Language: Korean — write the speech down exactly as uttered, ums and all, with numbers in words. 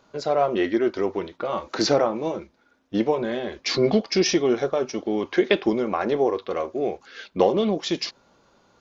사람 얘기를 들어보니까 그 사람은 이번에 중국 주식을 해가지고 되게 돈을 많이 벌었더라고. 너는 혹시